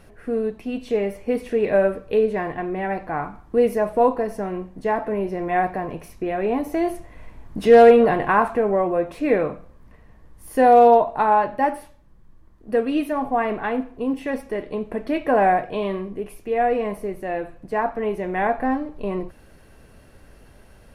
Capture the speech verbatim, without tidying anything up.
who teaches history of Asian America with a focus on Japanese American experiences during and after World War Two. So uh, that's the reason why I'm interested in particular in the experiences of Japanese American in